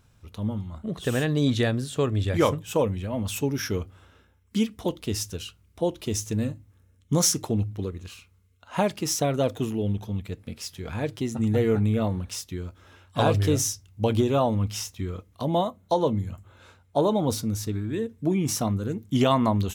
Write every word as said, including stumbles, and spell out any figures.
Tamam mı? Muhtemelen ne yiyeceğimizi sormayacaksın. Yok, sormayacağım ama soru şu. Bir podcaster podcast'ine nasıl konuk bulabilir? Herkes Serdar Kuzuloğlu'nu konuk etmek istiyor. Herkes Nilay Örneği almak istiyor. Herkes Bager'i almak istiyor ama alamıyor. Alamamasının sebebi bu insanların iyi anlamda